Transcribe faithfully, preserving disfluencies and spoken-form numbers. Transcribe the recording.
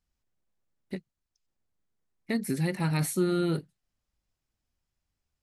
这样紫菜汤它是